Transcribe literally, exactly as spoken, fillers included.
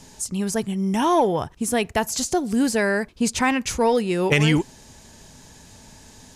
And he was like, no. He's like, that's just a loser. He's trying to troll you. And you